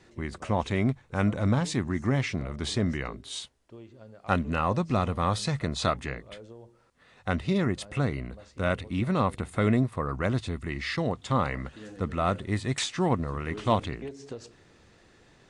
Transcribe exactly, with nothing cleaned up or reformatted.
with clotting and a massive regression of the symbionts. And now the blood of our second subject. And here it's plain that even after phoning for a relatively short time, the blood is extraordinarily clotted.